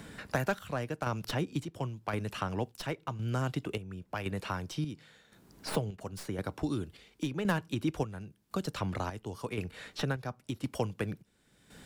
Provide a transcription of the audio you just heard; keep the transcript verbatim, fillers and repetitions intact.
แต่ถ้าใครก็ตามใช้อิทธิพลไปในทางลบใช้อำนาจที่ตัวเองมีไปในทางที่ส่งผลเสียกับผู้อื่นอีกไม่นานอิทธิพลนั้นก็จะทำร้ายตัวเขาเองฉะนั้นครับอิทธิพลเป็น